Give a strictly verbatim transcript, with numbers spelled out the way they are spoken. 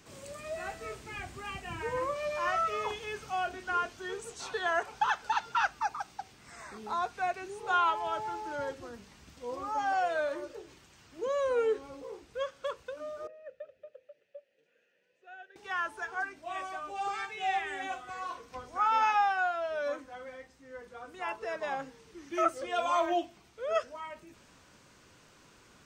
That is my brother. And he is holding on to his chair. After the storm, what to do it for? Whoa! Woo! So the guys say hurricane down here. Whoa! Me I tell you. This year I hope.